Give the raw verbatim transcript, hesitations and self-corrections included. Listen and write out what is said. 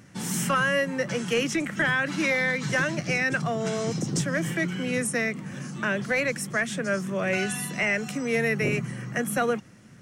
Fun, engaging crowd here, young and old, terrific music, uh, great expression of voice and community and celebration.